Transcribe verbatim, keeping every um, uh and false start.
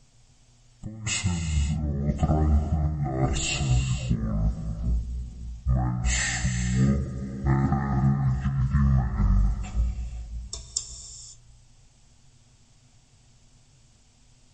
Poi sembrò tranquillarsi di colpo, ma il suo era irrigidimento.